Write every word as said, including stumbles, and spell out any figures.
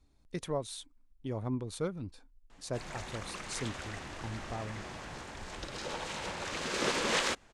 "It was your humble servant," said Athos simply and bowing.